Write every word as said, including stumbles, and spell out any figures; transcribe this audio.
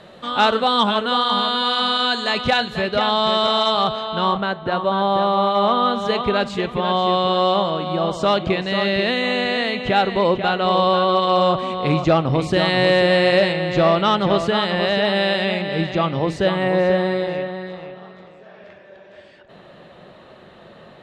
ارواحنا لک الفدا، نامد دوا ذکرت شفا، یا ساکنه کرب و بلا. ای جان حسین جانان حسین، ای جان حسین.